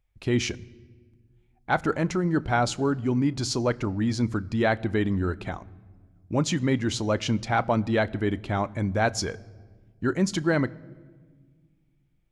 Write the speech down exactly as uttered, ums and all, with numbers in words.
After entering your password, you'll need to select a reason for deactivating your account. Once you've made your selection, tap on Deactivate Account, and that's it. Your Instagram account